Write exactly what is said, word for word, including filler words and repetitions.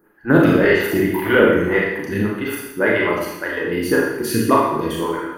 Nad ei täiesti rikkunud ülevalplaneeritud lennukist vägivaldselt välja reisijat, kes sealt lahkuda ei soovinud.